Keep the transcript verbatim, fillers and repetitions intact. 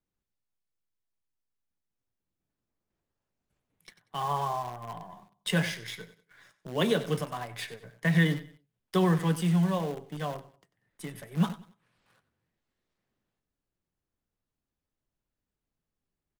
哦，确实是，我也不怎么爱吃，但是都是说鸡胸肉比较减肥嘛。